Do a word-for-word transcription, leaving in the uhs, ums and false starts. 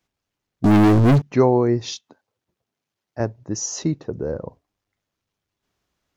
We rejoiced at the citadel.